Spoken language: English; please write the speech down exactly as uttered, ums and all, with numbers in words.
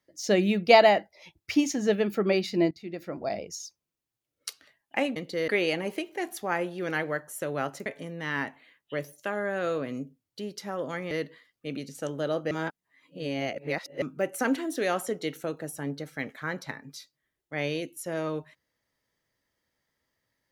So you get at pieces of information in two different ways. I agree. And I think that's why you and I work so well together, in that we're thorough and detail-oriented, maybe just a little bit more. Yeah, yes. But sometimes we also did focus on different content, right? So